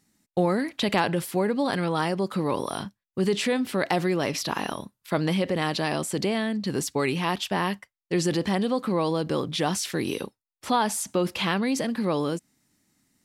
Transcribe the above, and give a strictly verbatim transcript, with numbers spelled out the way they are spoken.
Or check out an affordable and reliable Corolla with a trim for every lifestyle. From the hip and agile sedan to the sporty hatchback, there's a dependable Corolla built just for you. Plus, both Camrys and Corollas